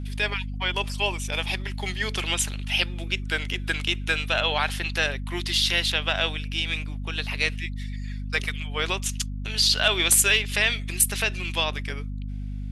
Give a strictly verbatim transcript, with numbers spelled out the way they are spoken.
مش بتابع الموبايلات خالص. انا بحب الكمبيوتر مثلا، بحبه جدا جدا جدا بقى، وعارف انت كروت الشاشة بقى والجيمنج وكل الحاجات دي. لكن الموبايلات مش قوي، بس ايه فاهم، بنستفاد من بعض كده.